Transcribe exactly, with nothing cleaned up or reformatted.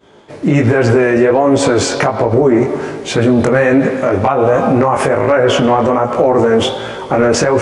I des de llavors cap avui l'Ajuntament, el Batlle, no ha fet res, no ha donat ordres als seus